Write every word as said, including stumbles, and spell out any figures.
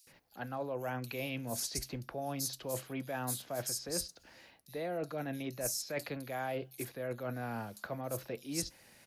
an all-around game of sixteen points, twelve rebounds, five assists. They're going to need that second guy if they're going to come out of the East.